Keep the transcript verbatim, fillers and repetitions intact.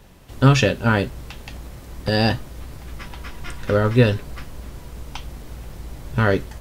Oh shit, alright. Uh, okay, we're all good. Alright.